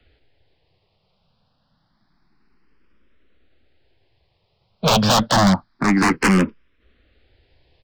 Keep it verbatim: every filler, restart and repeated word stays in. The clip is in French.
Exactement, exactement.